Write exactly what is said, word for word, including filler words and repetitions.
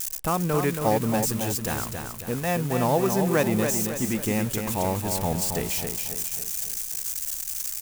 Tom noted all the messages down, and then, when all was in readiness, he began to call his home station.